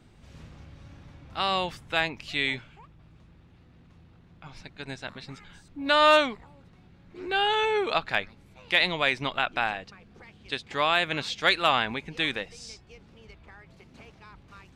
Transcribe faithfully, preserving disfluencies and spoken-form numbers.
Oh, thank you. Oh, thank goodness that mission's... No! No! Okay, getting away is not that bad. Just drive in a straight line. We can do this.